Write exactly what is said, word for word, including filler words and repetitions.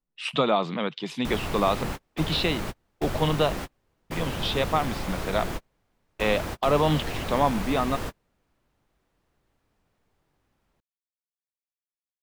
Su da lazım. Evet, kesinlikle su da lazım. Peki şey, o konuda biliyor musun, şey yapar mısın mesela? Ee, arabamız küçük, tamam mı? Bir yandan